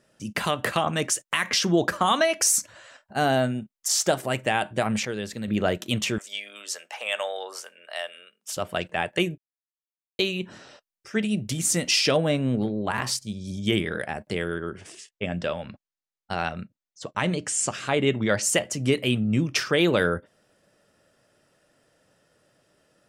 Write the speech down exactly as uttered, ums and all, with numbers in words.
D C Comics actual comics, um, stuff like that. I'm sure there's going to be like interviews and panels and, and stuff like that. They a pretty decent showing last year at their fandom. Um, so I'm excited. We are set to get a new trailer